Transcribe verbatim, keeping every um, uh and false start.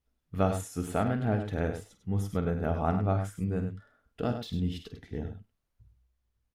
Was Zusammenhalt heißt, muss man den Heranwachsenden dort nicht erklären.